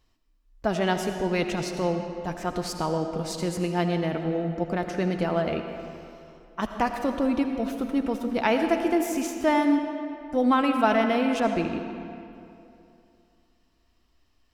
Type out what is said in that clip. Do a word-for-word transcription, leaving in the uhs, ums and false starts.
Tá žena si povie často, tak sa to stalo, proste zlyhanie nervu, pokračujeme ďalej. A takto to ide postupne, postupne. A je to taký ten systém pomaly varenej žaby.